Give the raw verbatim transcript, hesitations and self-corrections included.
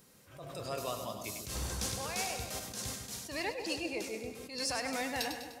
अब तो हर बात मानती थी। सवेरा भी ठीक ही कहती थी, ये जो सारे मर्द है ना